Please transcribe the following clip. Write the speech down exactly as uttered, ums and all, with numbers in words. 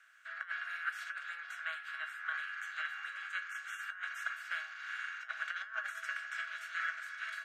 and we were struggling to make enough money to live. We needed to find something that would allow us to continue to live in this beautiful